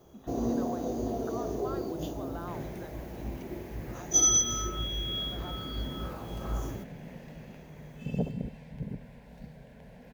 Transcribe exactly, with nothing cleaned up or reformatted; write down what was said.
In a way, because why would you allow that